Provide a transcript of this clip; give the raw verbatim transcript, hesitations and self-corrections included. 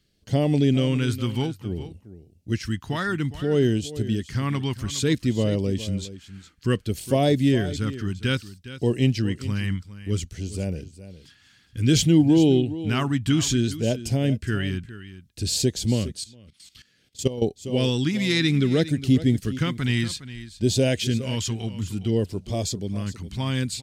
commonly known as the Volk Rule, which required employers to be accountable for safety violations for up to five years after a death or injury claim was presented. And this new rule now reduces that time period to six months. So, while alleviating the record-keeping for companies, this action also opens the door for possible noncompliance